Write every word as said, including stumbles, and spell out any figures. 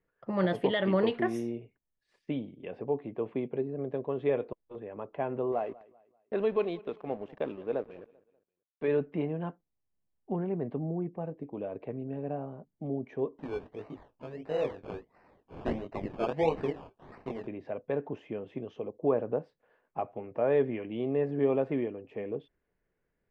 como unas Hace poquito filarmónicas. fui, sí, hace poquito fui precisamente a un concierto, se llama Candlelight. Es muy bonito, es como música a la luz de las velas, pero tiene una, un elemento muy particular que a mí me agrada mucho y es precisamente eso, sin utilizar voces, sin utilizar percusión, sino solo cuerdas, a punta de violines, violas y violonchelos.